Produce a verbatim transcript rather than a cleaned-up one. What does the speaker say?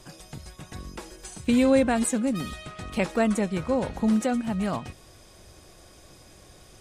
비오에이 방송은 객관적이고 공정하며